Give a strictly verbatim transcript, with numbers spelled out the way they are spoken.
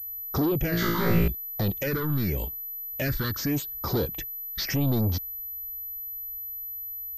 Cleopatra Gray and Ed O'Neill. F X's Clipped. Streaming.